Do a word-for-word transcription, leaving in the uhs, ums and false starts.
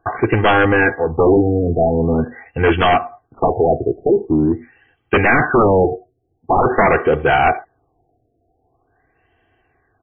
toxic environment or bullying environment, and there's not psychological safety, the natural byproduct of that